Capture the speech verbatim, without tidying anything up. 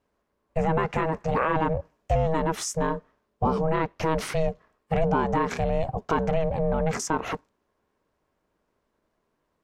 إذا ما كانت للعالم إلنا نفسنا، وهناك كان في رضا داخلي وقادرين إنه نخسر حتى